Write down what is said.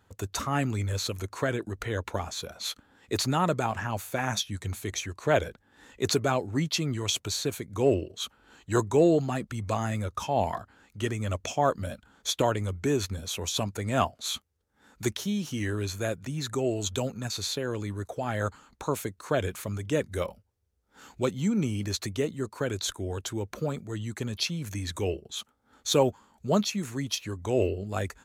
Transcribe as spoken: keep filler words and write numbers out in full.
the timeliness of the credit repair process. It's not about how fast you can fix your credit. It's about reaching your specific goals. Your goal might be buying a car, getting an apartment, starting a business, or something else. The key here is that these goals don't necessarily require perfect credit from the get-go. What you need is to get your credit score to a point where you can achieve these goals. So, once you've reached your goal, like